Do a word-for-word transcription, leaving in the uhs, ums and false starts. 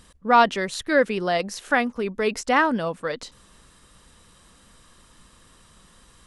Roger Scurvy Legs frankly breaks down over it.